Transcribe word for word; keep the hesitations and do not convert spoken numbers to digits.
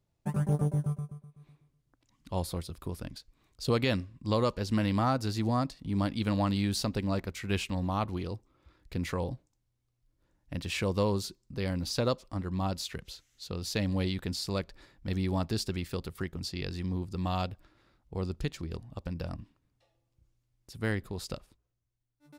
All sorts of cool things. So again, load up as many mods as you want. You might even want to use something like a traditional mod wheel control. And to show those, they are in the setup under mod strips. So the same way you can select, maybe you want this to be filter frequency as you move the mod or the pitch wheel up and down. It's very cool stuff.